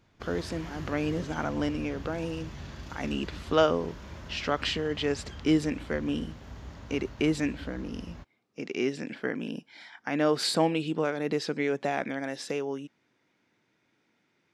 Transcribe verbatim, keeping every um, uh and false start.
person. My brain is not a linear brain. I need flow. Structure just isn't for me. It isn't for me. It isn't for me. I know so many people are going to disagree with that, and they're going to say, well,